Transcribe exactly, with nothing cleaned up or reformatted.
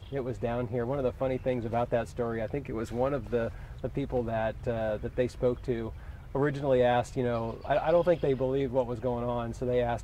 It was down here. One of the funny things about that story, I think it was one of the, the people that, uh, that they spoke to originally asked, you know, I, I don't think they believed what was going on, so they asked,